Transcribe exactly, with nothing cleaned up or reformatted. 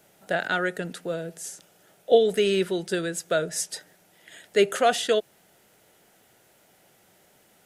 their arrogant words. All the evildoers boast. They crush your